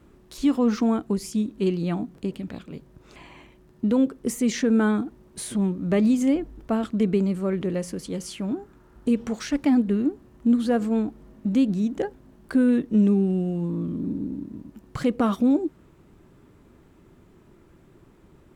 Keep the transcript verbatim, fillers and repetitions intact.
qui rejoint aussi Élian et Quimperlé. Donc ces chemins sont balisés par des bénévoles de l'association et pour chacun d'eux, nous avons des guides que nous préparons.